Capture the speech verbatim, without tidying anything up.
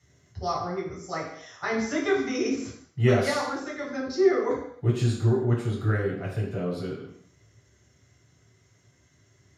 plot where he was like, I'm sick of these. Yes. Yeah, we're sick of them too. Which is gr- which was great. I think that was it.